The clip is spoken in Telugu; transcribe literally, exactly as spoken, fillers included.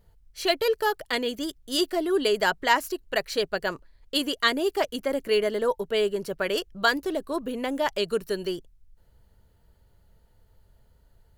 షటిల్ కాక్ అనేది ఈకలు లేదా ప్లాస్టిక్ ప్రక్షేపకం, ఇది అనేక ఇతర క్రీడలలో ఉపయోగించబడే బంతులకు భిన్నంగా ఎగురుతుంది.